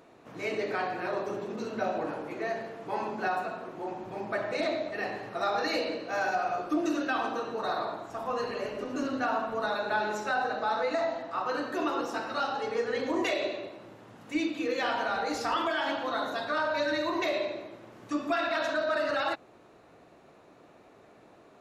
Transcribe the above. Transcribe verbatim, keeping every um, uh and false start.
லேஞ்ச காட்டினா ஒருத்தர் துண்டு துண்டா போனா எங்க பம் பம் பட்டு என்ன அதாவது துண்டு துண்டா ஒருத்தர் போறாராம். சகோதரர்களே, துண்டு துண்டா போறார் என்றால் இஸ்லாத்தின பார்வையில அவருக்கும் அவர் சக்கராத்திரை வேதனை உண்டு. தீக்கு இரையாகிறாரு, சாம்பலாகி போறார், சக்கராத் வேதனை உண்டு. துப்பாக்கியால் சுடப்படுகிறார்.